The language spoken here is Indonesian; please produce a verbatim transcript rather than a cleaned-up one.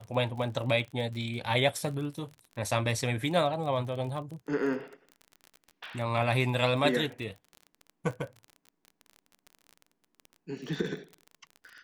pemain-pemain terbaiknya di Ajax dulu tuh. Nah, sampai semifinal kan lawan Tottenham tuh. Mm-hmm. Yang ngalahin Real Madrid yeah. ya.